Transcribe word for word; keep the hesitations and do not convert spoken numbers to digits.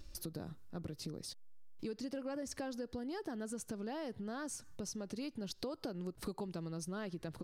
туда обратилась. И вот ретроградность каждой планеты, она заставляет нас посмотреть на что-то, ну, вот в каком там она знаке, там, в